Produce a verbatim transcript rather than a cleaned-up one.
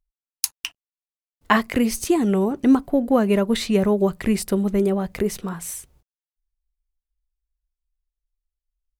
Akristiano nĩ makũngũagĩra gũciarwo gwa Kristo mũthenya wa Christmas.